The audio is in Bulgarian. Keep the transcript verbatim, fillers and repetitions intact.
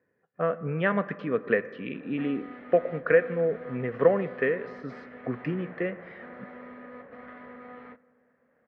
а, няма такива клетки или по-конкретно невроните с годините